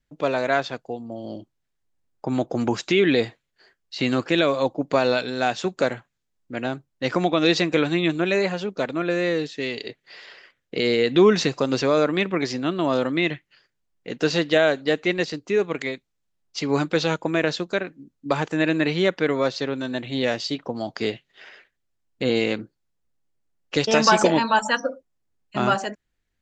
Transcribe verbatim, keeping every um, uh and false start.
ocupa la grasa como, como combustible, sino que la ocupa la, la azúcar, ¿verdad? Es como cuando dicen que los niños no le des azúcar, no le des eh, eh, dulces cuando se va a dormir, porque si no, no va a dormir. Entonces ya, ya tiene sentido porque si vos empezás a comer azúcar, vas a tener energía, pero va a ser una energía así como que, eh, que está En así base, como... en base a tu, en ah, base a tu